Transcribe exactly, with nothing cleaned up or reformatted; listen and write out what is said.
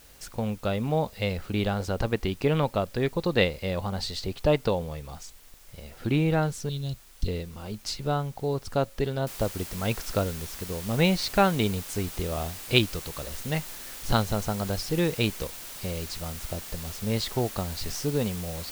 今回も、えー、フリーランスは食べていけるのかということで、えー、お話ししていきたいと思います。えー、フリーランスになって、まあ、一番こう使ってるなってアプリって、まあ、いくつかあるんですけど、まあ、名刺管理についてはエイトとかですね、さんさんさんが出してるエイト、えー、一番使ってます。名刺交換してすぐにもう